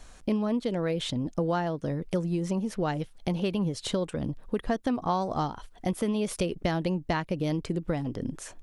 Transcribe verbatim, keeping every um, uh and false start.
In one generation, a Wilder, ill-using his wife and hating his children, would cut them all off and send the estate bounding back again to the Brandons.